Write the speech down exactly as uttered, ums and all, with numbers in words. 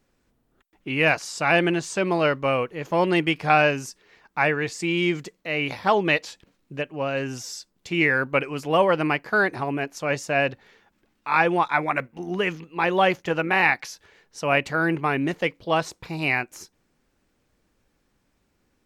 Yes, I am in a similar boat, if only because I received a helmet that was tier, but it was lower than my current helmet, so I said, I want I want to live my life to the max. So I turned my Mythic Plus pants